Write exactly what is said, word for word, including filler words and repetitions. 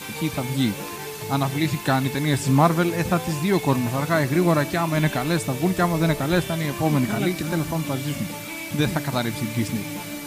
εκεί θα βγει. Αναβλήθηκαν οι ταινίες της Marvel, ε, θα τις δει ο κόσμος αργά ή γρήγορα και άμα είναι καλές θα βγουν και άμα δεν είναι καλές θα είναι οι επόμενοι καλοί και τέλος πάντων θα ζήσουν. Δεν θα καταρρεύσει η Disney.